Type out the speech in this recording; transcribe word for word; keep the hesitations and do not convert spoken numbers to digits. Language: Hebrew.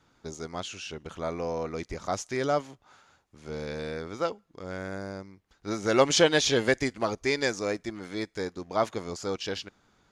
וזה משהו שבכלל לא, לא התייחסתי אליו, ו... וזהו. זה, זה לא משנה שהבאתי את מרטינז, או הייתי מביא את דוברבקה ועושה עוד שש נקודות.